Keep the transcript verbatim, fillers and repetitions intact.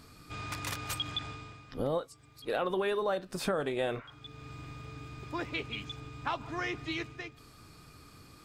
Well, let's, let's get out of the way of the light at the turret again. Please! How great do you think...